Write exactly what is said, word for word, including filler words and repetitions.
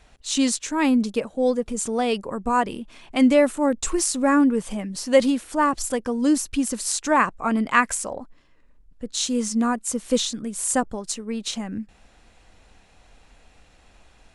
She is trying to get hold of his leg or body, and therefore twists round with him so that he flaps like a loose piece of strap on an axle. But she is not sufficiently supple to reach him.